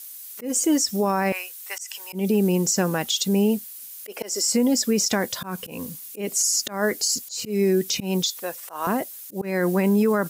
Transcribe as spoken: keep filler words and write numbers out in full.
This is why this community means so much to me, because as soon as we start talking, it starts to change the thought where when you are